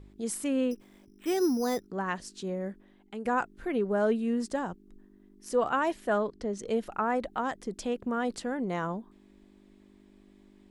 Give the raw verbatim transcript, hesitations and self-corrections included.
You see, Jim went last year and got pretty well used up, so I felt as if I'd ought to take my turn now.